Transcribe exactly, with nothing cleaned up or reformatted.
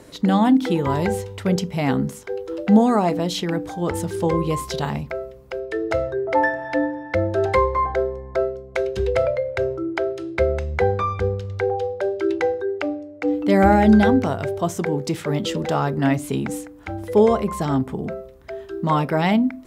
nine kilos, twenty pounds. Moreover, she reports a fall yesterday. There are a number of possible differential diagnoses. For example, migraine,